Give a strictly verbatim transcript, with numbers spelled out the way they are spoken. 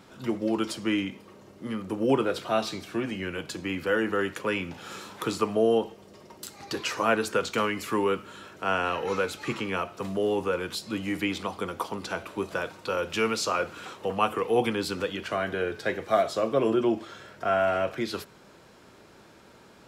your water to be, you know, the water that's passing through the unit to be very, very clean, because the more detritus that's going through it uh, or that's picking up, the more that it's the U V is not going to contact with that uh, germicide or microorganism that you're trying to take apart. So I've got a little uh, piece of